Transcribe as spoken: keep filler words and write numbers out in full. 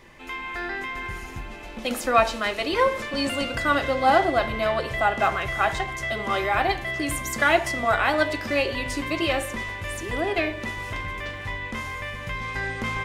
Thanks for watching my video. Please leave a comment below to let me know what you thought about my project, and while you're at it, please subscribe to more I Love to Create YouTube videos. See you later!